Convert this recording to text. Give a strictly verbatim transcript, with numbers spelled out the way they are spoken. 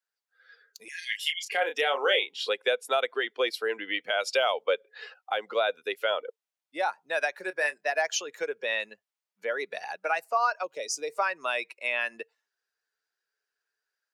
He was kind of downrange. Like, that's not a great place for him to be passed out, but I'm glad that they found him. Yeah, no, that could have been, that actually could have been very bad. But I thought, okay, so they find Mike, and